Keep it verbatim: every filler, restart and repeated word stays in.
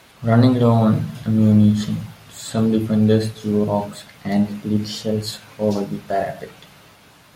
Running low on ammunition, some defenders threw rocks and lit shells over the parapet.